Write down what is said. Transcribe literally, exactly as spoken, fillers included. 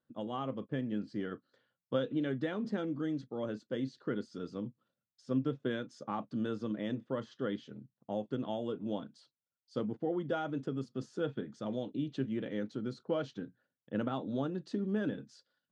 A lot of opinions here. But, you know, downtown Greensboro has faced criticism, some defense, optimism, and frustration, often all at once. So before we dive into the specifics, I want each of you to answer this question in about one to two minutes.